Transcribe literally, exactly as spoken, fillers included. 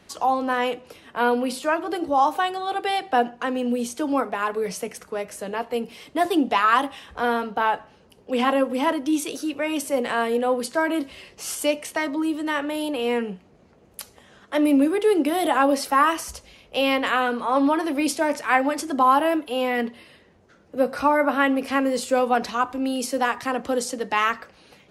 all night. Um, we struggled in qualifying a little bit, but I mean, we still weren't bad. We were sixth quick, so nothing, nothing bad. Um, but we had a we had a decent heat race, and uh, you know, we started sixth, I believe, in that main, and I mean, we were doing good. I was fast, and um, on one of the restarts, I went to the bottom, and the car behind me kind of just drove on top of me, so that kind of put us to the back.